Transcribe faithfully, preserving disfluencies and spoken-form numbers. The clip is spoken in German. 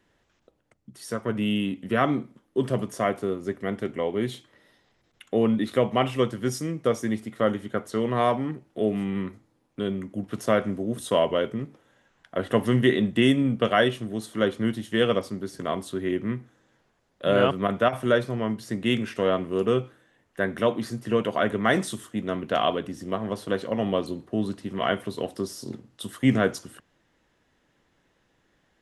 Ich sag mal, die, wir haben unterbezahlte Segmente, glaube ich. Und ich glaube, manche Leute wissen, dass sie nicht die Qualifikation haben, um einen gut bezahlten Beruf zu arbeiten. Aber ich glaube, wenn wir in den Bereichen, wo es vielleicht nötig wäre, das ein bisschen anzuheben, äh, Ja. wenn man da vielleicht noch mal ein bisschen gegensteuern würde, dann glaube ich, sind die Leute auch allgemein zufriedener mit der Arbeit, die sie machen, was vielleicht auch noch mal so einen positiven Einfluss auf das Zufriedenheitsgefühl.